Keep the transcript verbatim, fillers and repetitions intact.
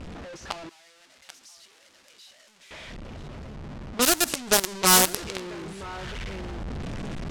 post-calamari when it comes to innovation. One of the things I love is, love is